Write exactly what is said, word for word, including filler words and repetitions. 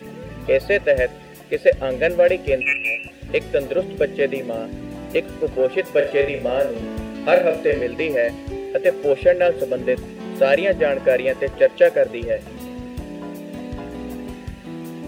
ਇਸੇ ਤਹਿਤ ਕਿਸੇ ਆਂਗਨਵਾੜੀ ਕੇਂਦਰ ਤੋਂ ਇੱਕ ਤੰਦਰੁਸਤ ਬੱਚੇ ਦੀ ਮਾਂ ਇੱਕ ਕੁਪੋਸ਼ਿਤ ਬੱਚੇ ਦੀ ਮਾਂ ਨੂੰ ਹਰ ਹਫ਼ਤੇ ਮਿਲਦੀ ਹੈ ਅਤੇ ਪੋਸ਼ਣ ਨਾਲ ਸੰਬੰਧਿਤ ਸਾਰੀਆਂ ਜਾਣਕਾਰੀਆਂ ਤੇ ਚਰਚਾ ਕਰਦੀ ਹੈ।